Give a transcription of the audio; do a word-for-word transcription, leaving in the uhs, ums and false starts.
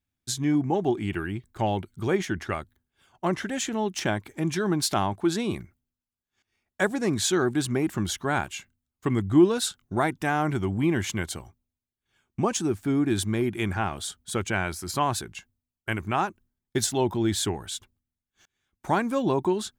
This new mobile eatery, called Glacier Truck, on traditional Czech and German-style cuisine. Everything served is made from scratch, from the gulas right down to the Wiener Schnitzel. Much of the food is made in-house, such as the sausage, and if not, it's locally sourced. Prineville locals